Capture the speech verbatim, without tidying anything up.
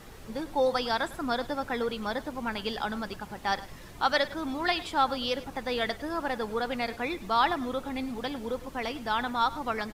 கோவை அரசு மருத்துவக் கல்லூரி மருத்துவமனையில் அனுமதிக்கப்பட்டார். அவருக்கு மூளைச்சாவு ஏற்பட்டதை அடுத்து அவரது உறவினர்கள் பாலமுருகனின் உடல் உறுப்புகளை தானமாக வழங்கி